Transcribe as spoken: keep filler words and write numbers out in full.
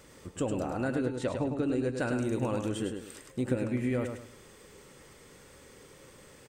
重的。那这个脚后跟的一个站立的话呢，就是你可能必须要